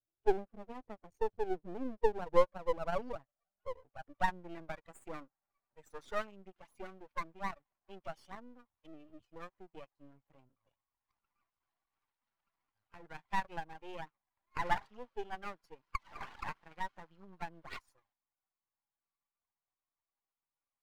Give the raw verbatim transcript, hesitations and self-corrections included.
El fragata pasó felizmente en la boca de la bahía, pero el capitán de la embarcación desoyó la indicación de fondear, encallando en el islote de aquí enfrente. Al bajar la marea, a las diez de la noche, la fragata dio un bandazo.